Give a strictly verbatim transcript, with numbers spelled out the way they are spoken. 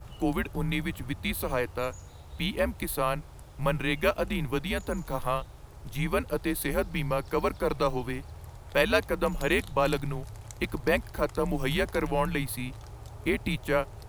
Covid ਉੱਨੀ ਵਿੱਚ ਵਿੱਤੀ ਸਹਾਇਤਾ, ਪੀ ਐਮ ਕਿਸਾਨ, ਮਨਰੇਗਾ ਅਧੀਨ ਵਧੀਆਂ ਤਨਖਾਹਾਂ, ਜੀਵਨ ਅਤੇ ਸਿਹਤ ਬੀਮਾ ਕਵਰ ਕਰਦਾ ਹੋਵੇ। ਪਹਿਲਾ ਕਦਮ ਹਰੇਕ ਬਾਲਗ ਨੂੰ ਇੱਕ ਬੈਂਕ ਖਾਤਾ ਮੁਹੱਈਆ ਕਰਵਾਉਣ ਲਈ ਸੀ। ਇਹ ਟੀਚਾ